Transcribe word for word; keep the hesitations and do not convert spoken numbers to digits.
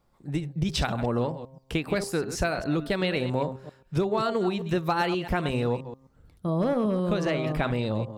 di, diciamolo che questo sarà, lo chiameremo The One with the Vari Cameo. Oh. Cos'è il cameo?